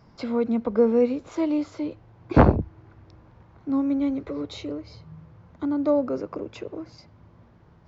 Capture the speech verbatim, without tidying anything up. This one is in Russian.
сегодня поговорить с Алисой, но у меня не получилось. Она долго закручивалась.